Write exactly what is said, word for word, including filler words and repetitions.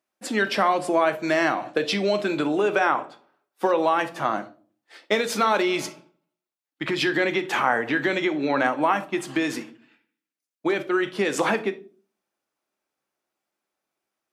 in your child's life now that you want them to live out for a lifetime. And it's not easy because you're going to get tired. You're going to get worn out. Life gets busy. We have three kids. Life get